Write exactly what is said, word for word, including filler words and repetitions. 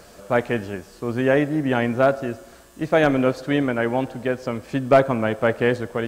packages. So the idea behind that is if I am an upstream and I want to get some feedback on my package, the quality